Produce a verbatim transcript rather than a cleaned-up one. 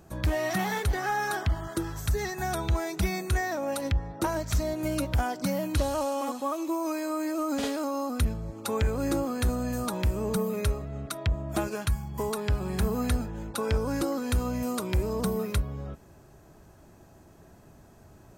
penda, sina mwinginewe, acheni agenda. Kwangu yu yu yu yu yu yu yu yu yu yu aga yu yu yu yu yu yu yu yu.